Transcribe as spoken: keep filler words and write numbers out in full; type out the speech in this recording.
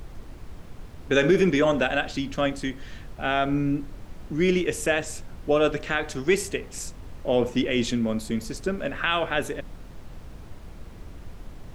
But then moving beyond that and actually trying to um, really assess what are the characteristics of the Asian monsoon system and how has it